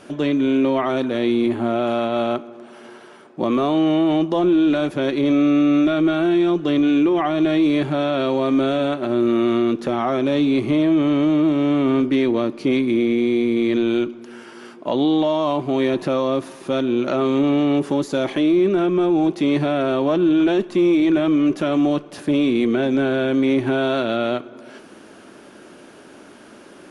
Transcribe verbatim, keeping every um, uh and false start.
يضل عليها ومن ضل فإنما يضل عليها وما أنت عليهم بوكيل الله يتوفى الأنفس حين موتها والتي لم تمت في منامها